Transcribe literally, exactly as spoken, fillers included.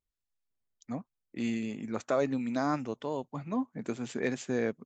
¿no? Y, y lo estaba iluminando todo, pues, ¿no? Entonces él se